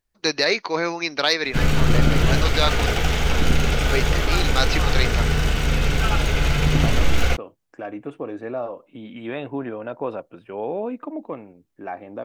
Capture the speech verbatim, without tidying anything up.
desde ahí coges un InDriver y no hay problema. No te va con veinte mil, máximo treinta mil. Claritos por ese lado. Y, y ven, Julio, una cosa, pues yo voy como con la agenda